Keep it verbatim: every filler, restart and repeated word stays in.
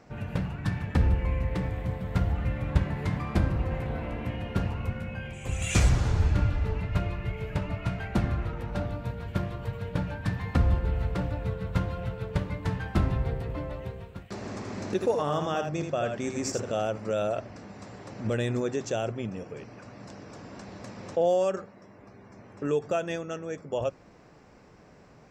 देखो आम आदमी पार्टी की सरकार बने नूं अजे चार महीने होए और लोगों ने उन्होंने एक बहुत